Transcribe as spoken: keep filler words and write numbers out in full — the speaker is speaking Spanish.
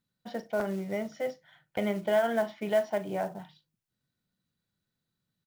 Los estadounidenses penetraron las filas aliadas.